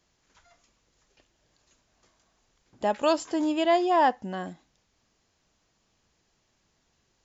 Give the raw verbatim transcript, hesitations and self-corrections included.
да просто невероятно